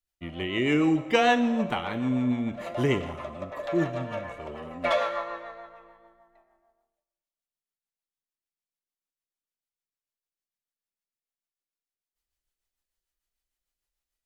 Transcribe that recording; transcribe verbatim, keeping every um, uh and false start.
流肝胆两昆仑。